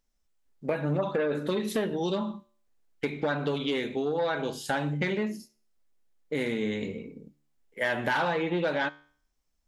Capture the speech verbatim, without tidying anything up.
Bueno, no creo, estoy seguro que cuando llegó a Los Ángeles eh, andaba ahí divagando